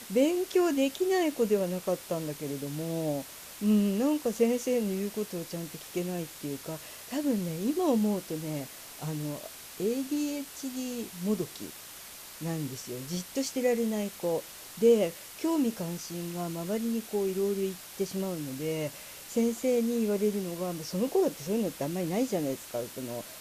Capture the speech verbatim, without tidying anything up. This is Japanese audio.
勉強できない子ではなかったんだけれども、うん、なんか先生の言うことをちゃんと聞けないっていうか、多分ね、今思うとね、あの、エーディーエイチディー もどきなんですよ。じっとしてられない子。で、興味関心が周りにこういろいろ言ってしまうので、先生に言われるのが、まあその頃ってそういうのってあんまりないじゃないですか。その